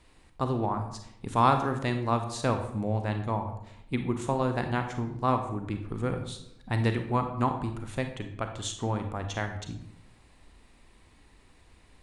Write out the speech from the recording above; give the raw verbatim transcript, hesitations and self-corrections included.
Otherwise, if either of them loved self more than God, it would follow that natural love would be perverse, and that it would not be perfected but destroyed by charity.